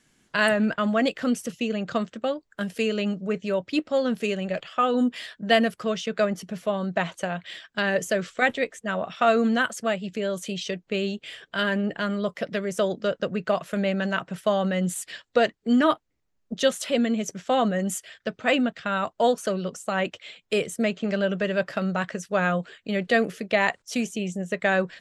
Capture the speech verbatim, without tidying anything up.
Um, and when it comes to feeling comfortable and feeling with your people and feeling at home, then of course you're going to perform better. Uh, so Frederick's now at home. That's where he feels he should be. And, and look at the result that, that we got from him and that performance. But not just him and his performance, the Prema car also looks like it's making a little bit of a comeback as well. You know, don't forget two seasons ago,